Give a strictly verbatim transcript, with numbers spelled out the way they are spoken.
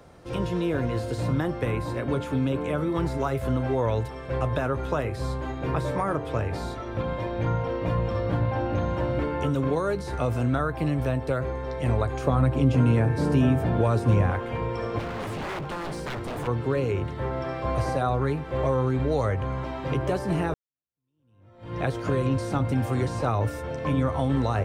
Engineering is the cement base at which we make everyone's life in the world a better place, a smarter place. In the words of an American inventor and electronic engineer, Steve Wozniak, for a grade, a salary, or a reward, it doesn't have as creating something for yourself in your own life.